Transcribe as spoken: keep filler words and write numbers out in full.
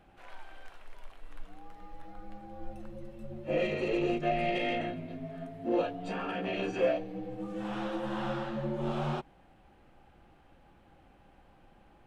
Hey Dan, what time is it?